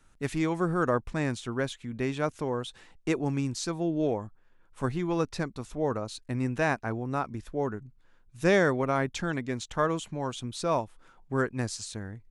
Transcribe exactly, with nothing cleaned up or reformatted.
If he overheard our plans to rescue Dejah Thoris, it will mean civil war, for he will attempt to thwart us, and in that I will not be thwarted. There would I turn against Tardos Morris himself, were it necessary.